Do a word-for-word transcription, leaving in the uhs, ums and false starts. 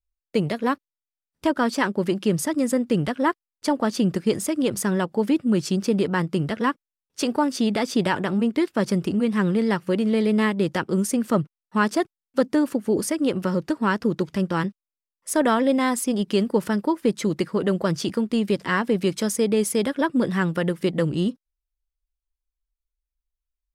Tỉnh Đắk Lắk. Theo cáo trạng của Viện Kiểm sát Nhân dân tỉnh Đắk Lắk, trong quá trình thực hiện xét nghiệm sàng lọc Covid mười chín trên địa bàn tỉnh Đắk Lắk, Trịnh Quang Trí đã chỉ đạo Đặng Minh Tuyết và Trần Thị Nguyên Hằng liên lạc với Đinh Lê Lena để tạm ứng sinh phẩm, hóa chất, vật tư phục vụ xét nghiệm và hợp thức hóa thủ tục thanh toán. Sau đó, Lena xin ý kiến của Phan Quốc Việt, Chủ tịch Hội đồng Quản trị Công ty Việt Á về việc cho xê đê xê Đắk Lắk mượn hàng và được Việt đồng ý.